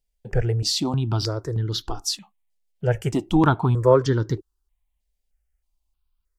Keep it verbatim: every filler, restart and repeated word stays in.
e per le missioni basate nello spazio. L'architettura coinvolge la tecnologia